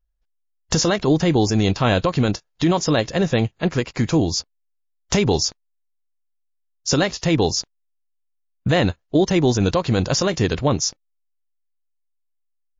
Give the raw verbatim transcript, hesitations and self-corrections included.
To select all tables in the entire document, do not select anything and click Q Tools. Tables. Select Tables. Then, all tables in the document are selected at once.